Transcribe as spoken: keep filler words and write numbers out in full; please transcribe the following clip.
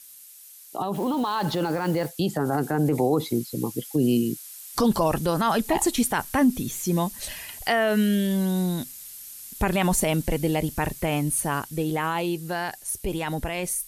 un omaggio, una grande artista, una grande voce, insomma, per cui concordo, no, il pezzo eh. ci sta tantissimo. Um, parliamo sempre della ripartenza dei live, speriamo presto.